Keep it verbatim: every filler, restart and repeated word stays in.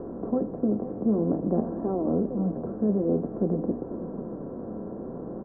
Portrait Hume, that fellow, was credited for the